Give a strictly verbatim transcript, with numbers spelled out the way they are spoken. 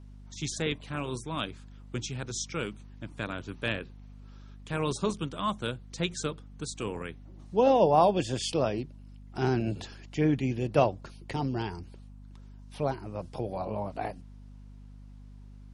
She saved Carol's life when she had a stroke and fell out of bed. Carol's husband, Arthur, takes up the story. Well, I was asleep and Judy the dog come round, flat of a paw like that.